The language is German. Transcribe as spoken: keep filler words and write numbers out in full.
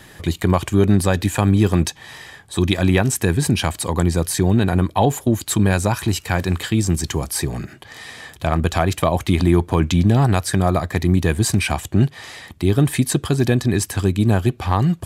gemacht würden, sei diffamierend. So die Allianz der Wissenschaftsorganisationen in einem Aufruf zu mehr Sachlichkeit in Krisensituationen. Daran beteiligt war auch die Leopoldina, Nationale Akademie der Wissenschaften. Deren Vizepräsidentin ist Regina Rippan.